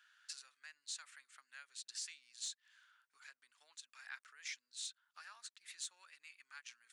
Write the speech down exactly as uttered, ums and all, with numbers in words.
As of men suffering from nervous disease who had been haunted by apparitions, I asked if he saw any imaginary